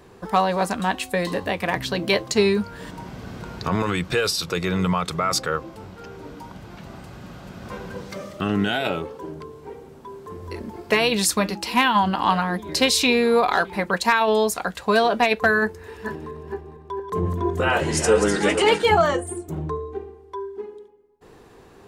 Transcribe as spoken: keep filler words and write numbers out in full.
There probably wasn't much food that they could actually get to. I'm gonna be pissed if they get into my Tabasco. Oh no. They just went to town on our tissue, our paper towels, our toilet paper. That is totally ridiculous. ridiculous.